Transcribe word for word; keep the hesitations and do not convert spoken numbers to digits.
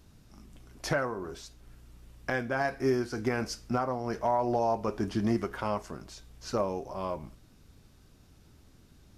terrorist. And that is against not only our law, but the Geneva Conference. So um,